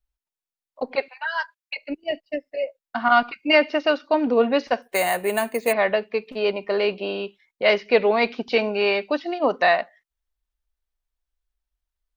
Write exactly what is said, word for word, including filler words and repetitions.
और कितना कितनी अच्छे से, हाँ कितने अच्छे से उसको हम धुल भी सकते हैं बिना किसी हेडक के कि ये निकलेगी या इसके रोए खींचेंगे, कुछ नहीं होता है।